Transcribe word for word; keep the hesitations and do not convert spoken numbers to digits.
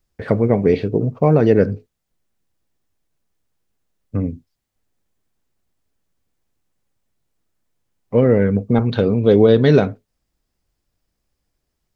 Không có công việc thì cũng khó lo gia đình. Ừ. Ủa rồi một năm Thượng về quê mấy lần?